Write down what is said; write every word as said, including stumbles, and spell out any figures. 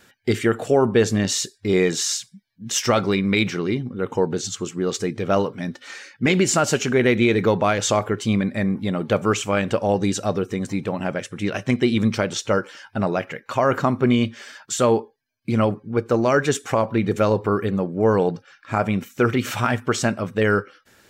if your core business is struggling majorly, their core business was real estate development, maybe it's not such a great idea to go buy a soccer team and, and you know, diversify into all these other things that you don't have expertise. I think they even tried to start an electric car company. So, you know, with the largest property developer in the world having thirty-five percent of their